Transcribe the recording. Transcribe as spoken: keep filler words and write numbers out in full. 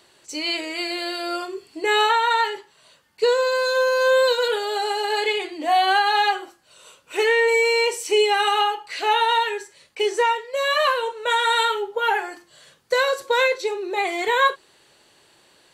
Still not good enough. Release your curse, 'cause I know my worth. Those words you made up.